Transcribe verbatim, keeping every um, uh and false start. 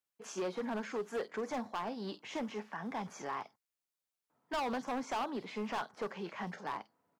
企业宣传的数字逐渐怀疑甚至反感起来。那我们从小米的身上就可以看出来，